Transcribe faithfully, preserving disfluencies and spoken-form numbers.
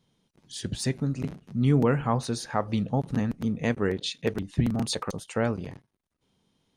Subsequently, new warehouses have been opened in average every three months across Australia.